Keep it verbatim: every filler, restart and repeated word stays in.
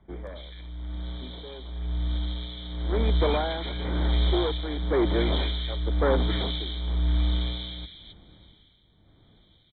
we have. He says, read the last two or three pages of the presidency.